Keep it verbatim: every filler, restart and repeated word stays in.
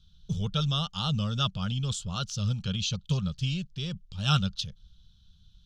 હોટલમાં આ નળના પાણીનો સ્વાદ સહન કરી શકતો નથી, તે ભયાનક છે.